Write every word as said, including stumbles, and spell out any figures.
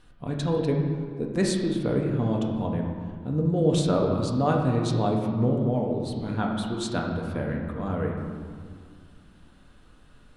I told him that this was very hard upon him, and the more so as neither his life nor morals perhaps would stand a fair inquiry.